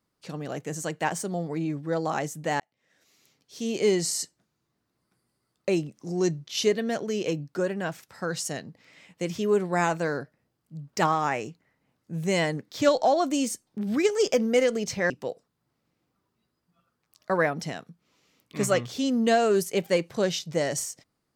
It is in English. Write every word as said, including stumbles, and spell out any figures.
Kill Me Like This. It's like, that's the moment where you realize that he is a legitimately a good enough person that he would rather die than kill all of these really admittedly terrible people around him. Because mm-hmm. like he knows if they push this,